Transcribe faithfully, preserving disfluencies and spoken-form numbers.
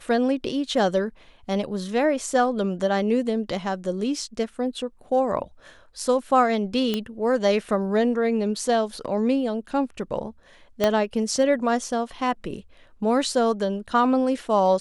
friendly to each other, and it was very seldom that I knew them to have the least difference or quarrel. So far indeed were they from rendering themselves or me uncomfortable, that I considered myself happy, more so than commonly falls